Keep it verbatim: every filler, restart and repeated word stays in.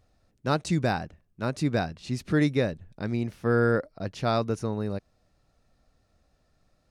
Not too bad. Not too bad. She's pretty good. I mean, for a child that's only like